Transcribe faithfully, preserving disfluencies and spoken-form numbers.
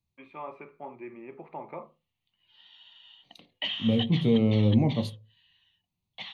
solution à cette pandémie. Et pour ton cas? Bah écoute, euh, moi, pers-